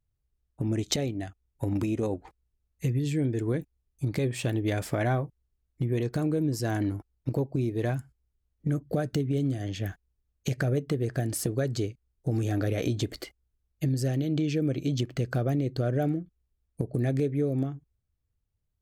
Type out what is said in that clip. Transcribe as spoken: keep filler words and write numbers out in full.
Omuri China omu bwire obu ebijumbirwe nk'ebishushani bya Faraho nibyoreka ngu emizaano nk'okwibira n'okukwata ebyenyanja ekaba etebekanisibwa gye omu ihanga rya Egypt. Emizaano endiijo omuri Egypt ekaba netwariramu okunaga ebyoma,